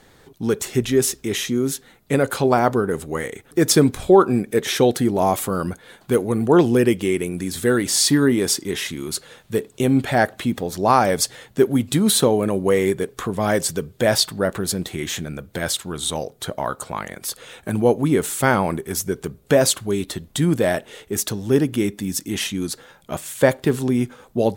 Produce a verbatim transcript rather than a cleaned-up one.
litigious issues in a collaborative way. It's important at Schulte Law Firm that when we're litigating these very serious issues that impact people's lives, that we do so in a way that provides the best representation and the best result to our clients. And what we have found is that the best way to do that is to litigate these issues effectively while